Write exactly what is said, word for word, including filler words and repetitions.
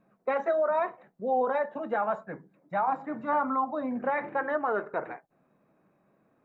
कैसे हो रहा है? वो हो रहा है थ्रू जावास्क्रिप्ट। जावास्क्रिप्ट जो है हम लोगों को इंटरेक्ट करने में मदद कर रहा है।